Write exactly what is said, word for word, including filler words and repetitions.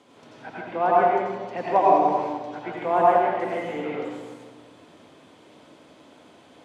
A vitória é do amor, a vitória é de Deus.